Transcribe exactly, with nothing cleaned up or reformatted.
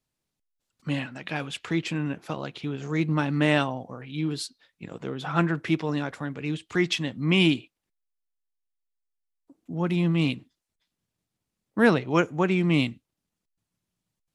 man, that guy was preaching and it felt like he was reading my mail, or he was, you know, there was a hundred people in the auditorium, but he was preaching at me. What do you mean? Really? What, what do you mean?